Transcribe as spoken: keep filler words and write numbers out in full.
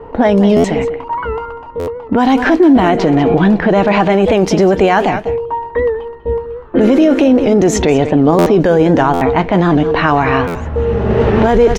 playing music. But I couldn't imagine that one could ever have anything to do with the other. The video game industry is a multi-billion dollar economic powerhouse, but it